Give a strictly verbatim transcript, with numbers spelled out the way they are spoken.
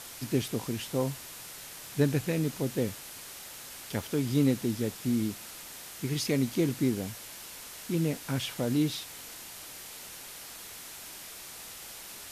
είτε στο Χριστό δεν πεθαίνει ποτέ. Και αυτό γίνεται γιατί η χριστιανική ελπίδα είναι ασφαλής